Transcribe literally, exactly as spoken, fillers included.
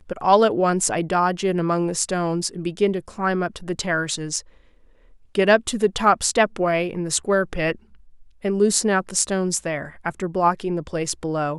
but all at once I dodge in among the stones and begin to climb up to the terraces, get up to the top stepway in the square pit, and loosen out the stones there after blocking the place below.